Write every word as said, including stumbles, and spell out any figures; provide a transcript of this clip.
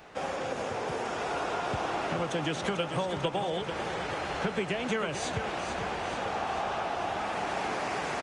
Everton just couldn't hold the ball. Could be dangerous.